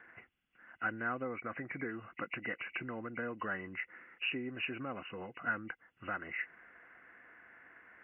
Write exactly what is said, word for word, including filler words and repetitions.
And now there was nothing to do but to get to Normandale Grange, see Missus Mellowthorpe, and vanish.